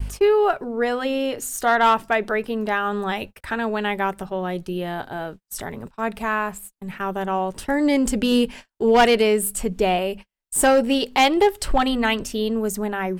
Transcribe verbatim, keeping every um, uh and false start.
to really start off by breaking down like kind of when I got the whole idea of starting a podcast and how that all turned into be what it is today. So the end of twenty nineteen was when I